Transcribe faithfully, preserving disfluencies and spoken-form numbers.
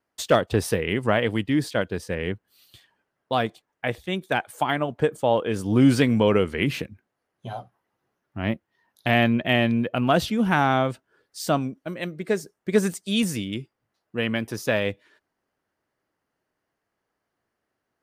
start to save, right? If we do start to save, like, I think that final pitfall is losing motivation. Yeah. Right. And, and unless you have some, I mean, because, because it's easy, Raymond, to say,